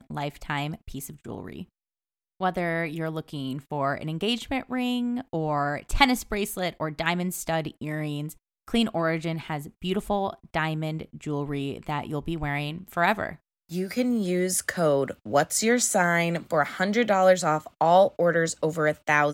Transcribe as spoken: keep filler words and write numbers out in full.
lifetime piece of jewelry. Whether you're looking for an engagement ring or tennis bracelet or diamond stud earrings, Clean Origin has beautiful diamond jewelry that you'll be wearing forever. You can use code What's Your Sign for one hundred dollars off all orders over one thousand